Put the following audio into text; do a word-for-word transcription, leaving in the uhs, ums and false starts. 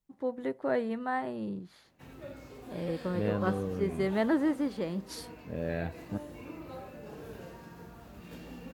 um público aí mais, é, como é que eu posso Menos. dizer, menos exigente. É.